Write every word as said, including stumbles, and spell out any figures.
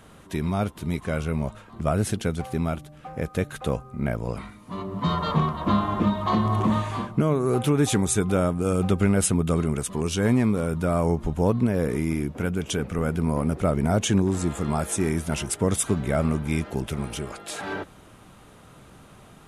mart, mi kažemo dvadeset četvrti mart, e tek to ne volim. No, trudit ćemo se da doprinesemo dobrim raspoloženjem, da ovo popodne i predveče provedemo na pravi način uz informacije iz našeg sportskog, javnog i kulturnog života.